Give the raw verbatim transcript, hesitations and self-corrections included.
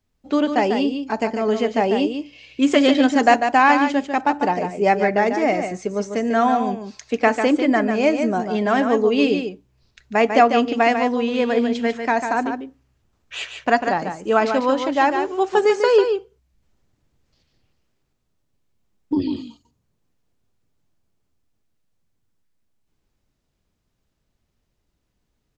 futuro está aí, a tecnologia está aí, e se a gente não se adaptar, a gente vai ficar para trás. E a verdade é essa, se você não ficar sempre na mesma e não evoluir, vai ter alguém que vai evoluir e a gente vai ficar, sabe, para trás. Eu acho que eu vou chegar e vou fazer isso aí.